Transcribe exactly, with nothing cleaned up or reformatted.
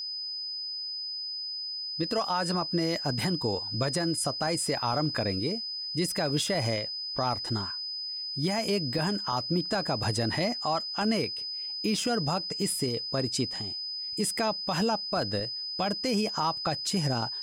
मित्रों, आज हम अपने अध्ययन को भजन सत्ताईस से आरंभ करेंगे, जिसका विषय है प्रार्थना। यह एक गहन आत्मिकता का भजन है और अनेक ईश्वर भक्त इससे परिचित हैं। इसका पहला पद पढ़ते ही आपका चेहरा